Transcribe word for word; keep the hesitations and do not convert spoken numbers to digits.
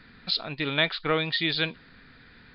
until next growing season.